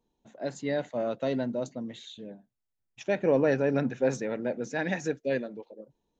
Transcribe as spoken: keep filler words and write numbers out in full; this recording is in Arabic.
في اسيا، فتايلاند اصلا مش مش فاكر والله تايلاند في اسيا ولا لا، بس يعني احذف تايلاند وخلاص.